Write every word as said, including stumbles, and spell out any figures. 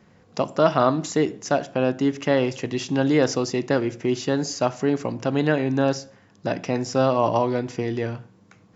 Doctor Hum said such palliative care is traditionally associated with patients suffering from terminal illness like cancer or organ failure